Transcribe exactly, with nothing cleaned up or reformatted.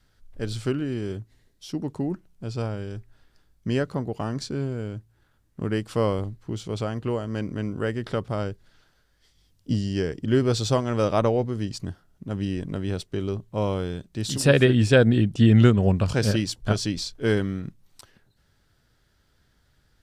er det selvfølgelig øh, super cool. Altså øh, mere konkurrence. Øh, nu er det ikke for at pusse vores egen glorie, men, men Racquet Club har i, øh, i løbet af sæsonen været ret overbevisende, når vi, når vi har spillet. Og øh, det er super især, det, især de indledende runder. Præcis, ja. præcis. Ja. Øhm,